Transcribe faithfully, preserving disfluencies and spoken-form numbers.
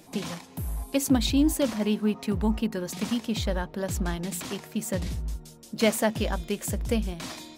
सकती है। इस मशीन से भरी हुई ट्यूबों की दुरुस्तगी की शरह प्लस माइनस एक फीसद, जैसा कि आप देख सकते हैं।